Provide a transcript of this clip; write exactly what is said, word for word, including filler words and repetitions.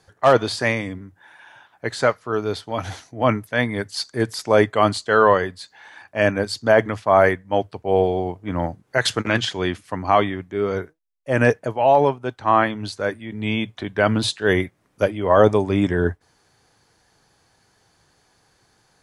are the same, except for this one one thing. It's it's like on steroids, and it's magnified multiple, you know, exponentially from how you do it. And it, of all of the times that you need to demonstrate that you are the leader,